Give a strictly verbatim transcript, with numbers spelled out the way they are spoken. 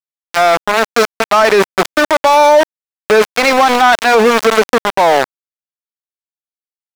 Uh, for instance, tonight is the Super Bowl. Does anyone not know who's in the Super Bowl?